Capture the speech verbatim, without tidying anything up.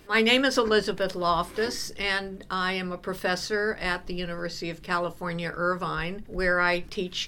My name is Elizabeth Loftus, and I am a professor at the University of California, Irvine, where I teach